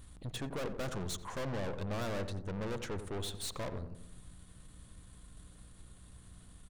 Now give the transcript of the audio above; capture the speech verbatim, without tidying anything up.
In two great battles, Cromwell annihilated the military force of Scotland.